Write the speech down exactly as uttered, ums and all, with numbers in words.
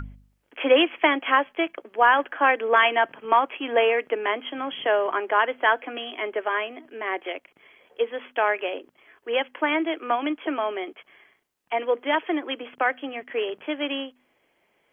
Today's fantastic wildcard lineup, multi-layered dimensional show on goddess alchemy and divine magic is a stargate. We have planned it moment to moment and will definitely be sparking your creativity,